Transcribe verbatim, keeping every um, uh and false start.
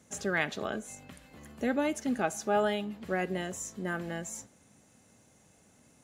tarantulas. Their bites can cause swelling, redness, numbness.